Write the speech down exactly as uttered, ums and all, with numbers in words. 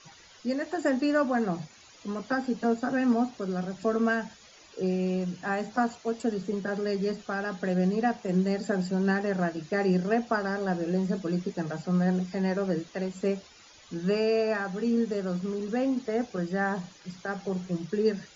Y en este sentido, bueno, como casi todos sabemos, pues la reforma eh, a estas ocho distintas leyes para prevenir, atender, sancionar, erradicar y reparar la violencia política en razón de género del trece de abril de dos mil veinte, pues ya está por cumplir